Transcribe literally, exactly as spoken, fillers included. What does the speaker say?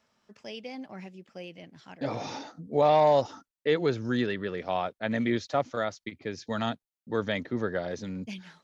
played in, or have you played in hotter? Oh, well, it was really, really hot. And then it was tough for us because we're not, we're Vancouver guys, and